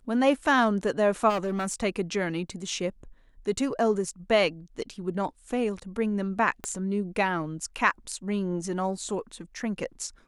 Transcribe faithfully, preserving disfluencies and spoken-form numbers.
When they found that their father must take a journey to the ship, the two eldest begged that he would not fail to bring them back some new gowns, caps, rings, and all sorts of trinkets,